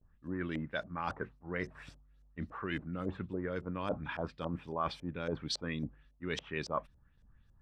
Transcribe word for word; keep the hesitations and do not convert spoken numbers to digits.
really that market breadth improved notably overnight and has done for the last few days. We've seen U S shares up